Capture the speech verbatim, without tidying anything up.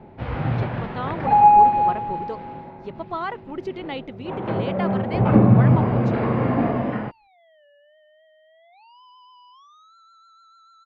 எப்பதான் உனக்கு பொறுப்பு வரப்போகுதோ. எப்ப பாரு குடிச்சிட்டு நைட்டு வீட்டுக்கு லேட்டா வரதே உனக்கு குழம்பா போச்சு.